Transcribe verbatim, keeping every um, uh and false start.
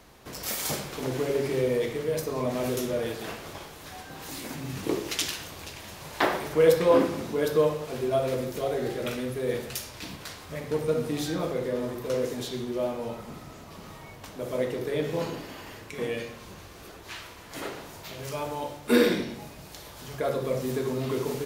come quelle che, che vestono la maglia di Varese. E questo, questo al di là della vittoria, che chiaramente è importantissima, perché è una vittoria che inseguivamo da parecchio tempo, che avevamo giocato partite comunque competitive.